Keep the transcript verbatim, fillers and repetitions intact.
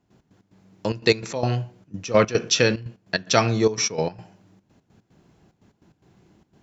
Ng Teng Fong, Georgette Chen, and Zhang Youshuo.